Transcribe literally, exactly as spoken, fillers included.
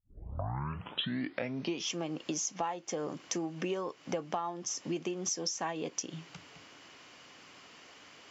Engagement is vital to build the bonds within society.